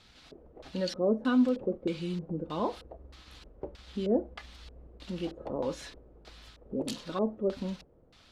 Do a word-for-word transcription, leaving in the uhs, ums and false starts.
Wenn ihr es raus haben wollt, drückt ihr hier hinten drauf. Hier. Dann geht es raus. Hier hinten drauf drücken.